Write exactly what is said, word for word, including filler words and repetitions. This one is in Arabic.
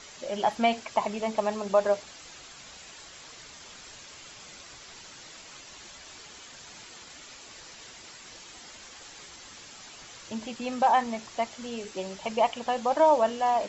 الاسماك تحديدا كمان من بره. انتي تيم بقى انك تاكلي يعني تحبي اكل طيب بره ولا